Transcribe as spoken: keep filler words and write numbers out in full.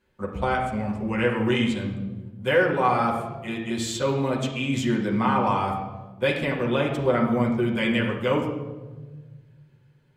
a platform for whatever reason, their life is so much easier than my life. They can't relate to what I'm going through. They never go through.